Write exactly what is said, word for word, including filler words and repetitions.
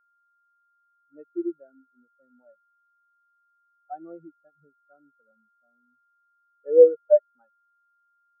and they treated them in the same way. Finally, he sent his son to them, saying, "They will respect my son."